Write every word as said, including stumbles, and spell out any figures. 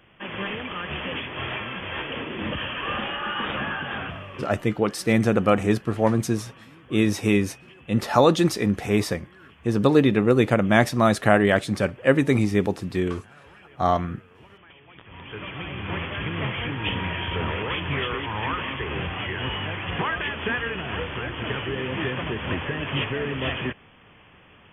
I think what stands out about his performances is his intelligence in pacing, his ability to really kind of maximize crowd reactions out of everything he's able to do. Um, Thank you very much.